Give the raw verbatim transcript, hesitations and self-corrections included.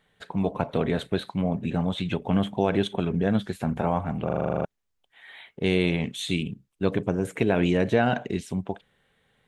convocatorias, pues como digamos, si yo conozco varios colombianos que están trabajando. Eh, sí, lo que pasa es que la vida ya es un poco